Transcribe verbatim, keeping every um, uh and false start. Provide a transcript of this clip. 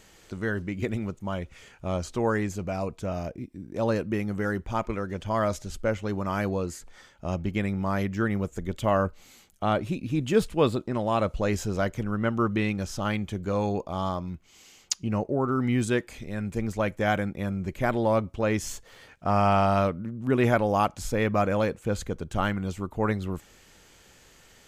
the very beginning with my uh, stories about uh, Elliott being a very popular guitarist, especially when I was uh, beginning my journey with the guitar. Uh, he, he just was in a lot of places. I can remember being assigned to go, um, you know, order music and things like that. And, and the catalog place uh, really had a lot to say about Elliott Fisk at the time, and his recordings were